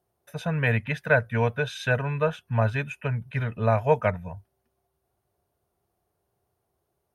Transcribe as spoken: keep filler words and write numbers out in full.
Έφθασαν μερικοί στρατιώτες σέρνοντας μαζί τους τον κυρ-Λαγόκαρδο